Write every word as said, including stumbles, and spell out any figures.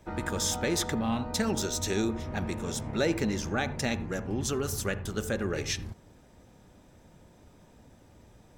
because Space Command tells us to, and because Blake and his ragtag rebels are a threat to the Federation.